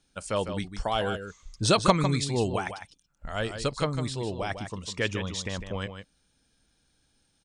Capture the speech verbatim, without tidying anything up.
N F L the week prior. This upcoming week's a little wacky. All right, this upcoming week's a little wacky from a scheduling standpoint.